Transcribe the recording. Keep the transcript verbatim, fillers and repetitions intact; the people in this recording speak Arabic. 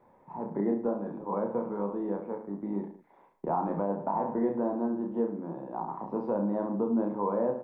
بحب جدا الهوايات الرياضية بشكل كبير. يعني بقت بحب جدا ان انزل جيم، يعني حاسسها ان هي من ضمن الهوايات